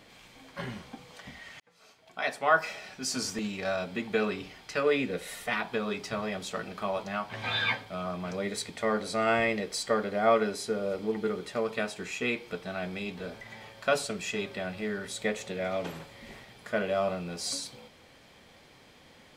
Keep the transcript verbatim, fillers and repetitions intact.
Hi, it's Mark. This is the uh, Big Billy Tilly, the Fat Billy Tilly, I'm starting to call it now. Uh, my latest guitar design. It started out as a little bit of a Telecaster shape, but then I made the custom shape down here, sketched it out, and cut it out on this